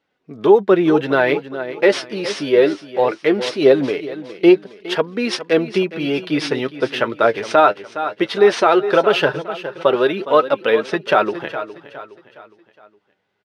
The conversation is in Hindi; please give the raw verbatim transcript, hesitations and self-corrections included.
दो परियोजनाएं एस ई सी एल और एम सी एल में एक छब्बीस एम टी पी ए की संयुक्त क्षमता के साथ पिछले साल क्रमशः फरवरी और अप्रैल से चालू हैं।